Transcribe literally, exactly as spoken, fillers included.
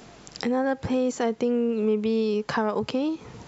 Another place I think maybe karaoke